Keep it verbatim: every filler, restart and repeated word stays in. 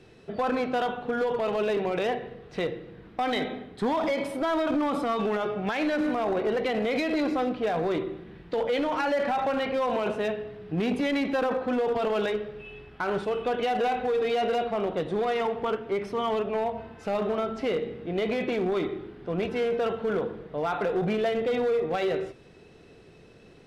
ઉપરની તરફ ખુલ્લો પરવલય મળે છે। અને જો x ના વર્ગનો સહગુણક માઈનસમાં હોય એટલે કે નેગેટિવ સંખ્યા હોય તો એનો આલેખ આપણને કેવો મળશે? નીચેની તરફ ખુલ્લો પરવલય। આનું શોર્ટકટ યાદ રાખવું હોય તો યાદ રાખવાનું કે જો અહીંયા ઉપર x ના વર્ગનો સહગુણક છે એ નેગેટિવ હોય તો નીચેની તરફ ખુલ્લો। હવે આપણે ઊભી લાઈન કઈ હોય? y અક્ષ।